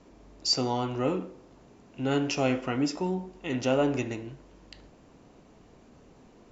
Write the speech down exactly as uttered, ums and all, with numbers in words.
Ceylon Road NAN Chiau Primary School and Jalan Geneng